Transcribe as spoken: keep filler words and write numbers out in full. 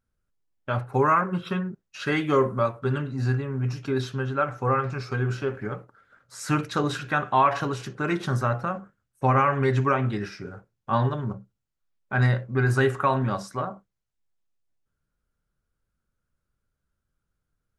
Ya forearm için şey gör bak, benim izlediğim vücut geliştirmeciler forearm için şöyle bir şey yapıyor. Sırt çalışırken ağır çalıştıkları için zaten forearm mecburen gelişiyor. Anladın mı? Hani böyle zayıf kalmıyor asla.